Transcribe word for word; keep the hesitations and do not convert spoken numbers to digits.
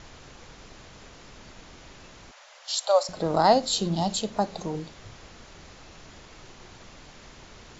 Что скрывает щенячий патруль?